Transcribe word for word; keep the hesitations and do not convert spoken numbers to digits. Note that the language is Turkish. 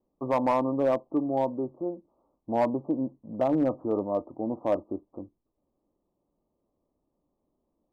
zamanında yaptığım muhabbetin muhabbeti ben yapıyorum artık, onu fark ettim.